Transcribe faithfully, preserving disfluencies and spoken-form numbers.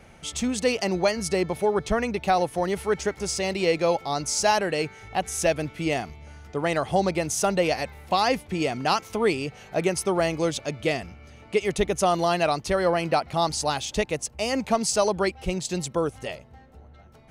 Tuesday and Wednesday before returning to California for a trip to San Diego on Saturday at seven p m The Reign are home again Sunday at five p m, not three, against the Wranglers again. Get your tickets online at ontario reign dot com slash tickets and come celebrate Kingston's birthday.